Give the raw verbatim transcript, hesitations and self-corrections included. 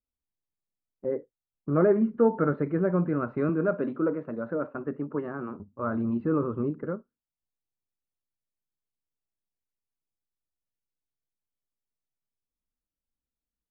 Eh, no la he visto, pero sé que es la continuación de una película que salió hace bastante tiempo ya, ¿no? O al inicio de los dos mil, creo.